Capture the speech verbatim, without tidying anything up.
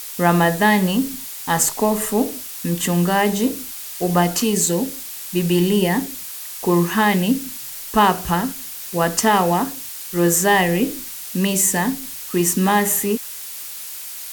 Ramadhani, askofu, mchungaji, ubatizo, Biblia, Kurhani, papa, watawa, rozari, misa, Krismasi.